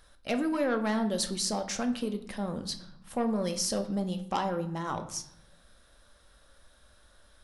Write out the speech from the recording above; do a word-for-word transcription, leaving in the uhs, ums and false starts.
Everywhere around us we saw truncated cones, formerly so many fiery mouths.